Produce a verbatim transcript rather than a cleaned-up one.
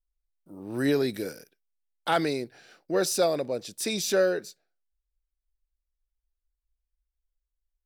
really good. I mean, we're selling a bunch of t-shirts.